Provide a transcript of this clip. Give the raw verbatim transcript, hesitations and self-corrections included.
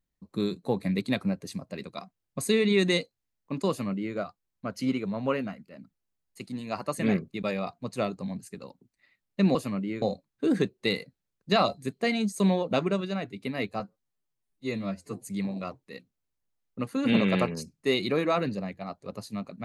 貢献できなくなってしまったりとか、まあ、そういう理由で、この当初の理由が、まあ、地切りが守れないみたいな、責任が果たせないっていう場合はもちろんあると思うんですけど、うん、でも当初の理由も、夫婦って、じゃあ絶対にそのラブラブじゃないといけないかっていうのは一つ疑問があって、この夫婦の形っていろいろあるんじゃないかなって私なんか